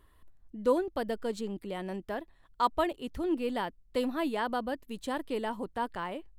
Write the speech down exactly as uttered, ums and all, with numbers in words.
दोन पदकं जिंकल्यानंतर आपण इथून गेलात तेव्हा याबाबत विचार केला होता काय?